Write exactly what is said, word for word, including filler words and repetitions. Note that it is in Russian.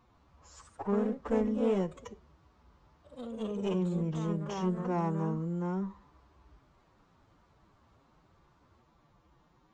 Сколько лет, Эмили Джигановна?